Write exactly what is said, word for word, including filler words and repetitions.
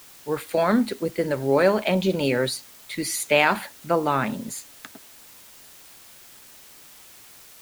were formed within the Royal Engineers to staff the lines.